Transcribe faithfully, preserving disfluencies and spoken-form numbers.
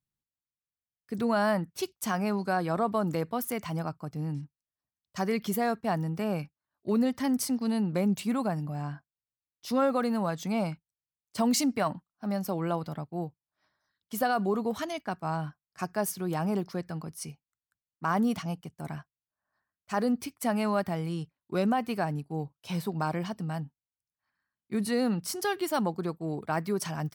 그동안 틱 장애우가 여러 번 내 버스에 다녀갔거든. 다들 기사 옆에 앉는데 오늘 탄 친구는 맨 뒤로 가는 거야. 중얼거리는 와중에 정신병 하면서 올라오더라고. 기사가 모르고 화낼까 봐 가까스로 양해를 구했던 거지. 많이 당했겠더라. 다른 틱 장애우와 달리 외마디가 아니고 계속 말을 하더만. 요즘 친절기사 먹으려고 라디오 잘 안